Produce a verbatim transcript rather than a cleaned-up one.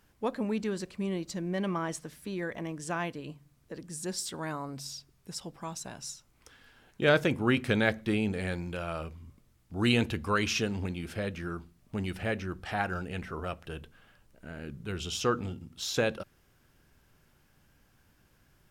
What can we do as a community to minimize the fear and anxiety that exists around this whole process? Yeah, I think reconnecting and uh, reintegration when you've had your when you've had your pattern interrupted, uh, there's a certain set of